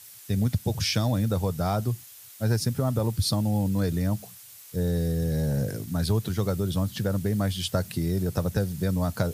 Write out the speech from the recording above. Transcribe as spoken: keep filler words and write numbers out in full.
tem muito pouco chão ainda rodado, mas é sempre uma bela opção no, no elenco. É, mas outros jogadores ontem tiveram bem mais destaque que ele. Eu estava até vendo uma,